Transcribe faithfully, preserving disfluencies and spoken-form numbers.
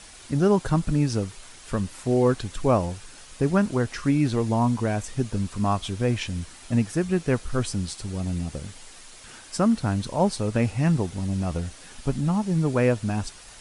In little companies of from four to twelve, they went where trees or long grass hid them from observation, and exhibited their persons to one another. Sometimes also they handled one another, but not in the way of masked